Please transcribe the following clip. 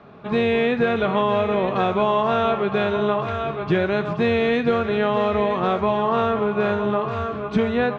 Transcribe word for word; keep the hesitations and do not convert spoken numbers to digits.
گرفتی دلها رو ابا عبدالله، گرفتی دنیا رو ابا عبدالله، توی